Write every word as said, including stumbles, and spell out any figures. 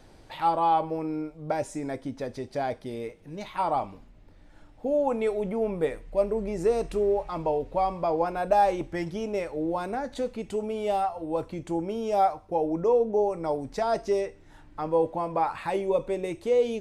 haramun, basi na kichache chake ni haramu. Huu ni ujumbe kwa ndugu zetu ambao kwamba wanadai pengine wanachokitumia wakitumia kwa udogo na uchache ambao kwamba haiwapelekei